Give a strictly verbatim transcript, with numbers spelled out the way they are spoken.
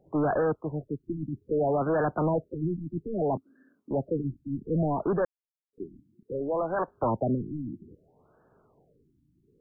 ja eettisesti siirryttäjä ja vieläpä näiden ihmisiä täällä ja kovasti omaa identiteettiä. Ei ole helppoa tänne ihmisiä.